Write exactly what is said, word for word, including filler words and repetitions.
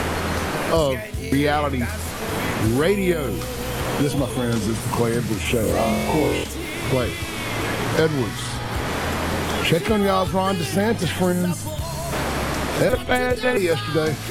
of reality radio. This, my friends, is the Clay Edwards Show. I'm, of course, Clay Edwards. Check on y'all's Ron DeSantis friends. Had a bad day yesterday.